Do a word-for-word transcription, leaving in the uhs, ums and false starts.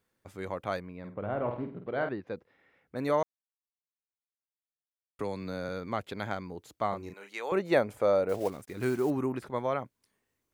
varför vi har tajmingen på det här avsnittet på det här viset. Men jag från matcherna här mot Spanien och Georgien för Hålands del. Hur orolig ska man vara?